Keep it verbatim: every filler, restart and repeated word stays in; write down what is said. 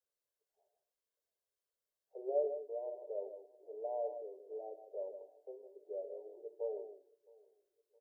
A large brown belt with a larger black belt pinned together with a bowl.